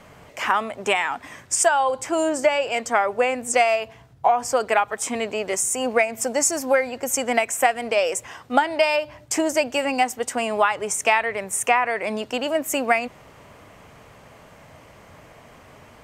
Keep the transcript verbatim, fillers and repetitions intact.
come down. So Tuesday into our Wednesday, also a good opportunity to see rain. So this is where you can see the next seven days. Monday, Tuesday giving us between widely scattered and scattered, and you could even see rain